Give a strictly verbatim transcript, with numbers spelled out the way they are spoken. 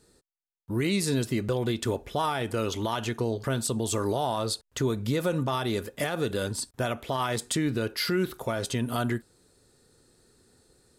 Reason is the ability to apply those logical principles or laws to a given body of evidence that applies to the truth question under.